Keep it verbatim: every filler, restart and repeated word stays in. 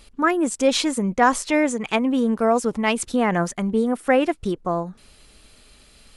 Mine is dishes and dusters and envying girls with nice pianos and being afraid of people.